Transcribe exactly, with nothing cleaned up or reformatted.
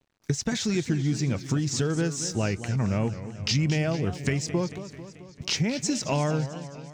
especially if you're using a free service like, I don't know, Gmail or Facebook, chances are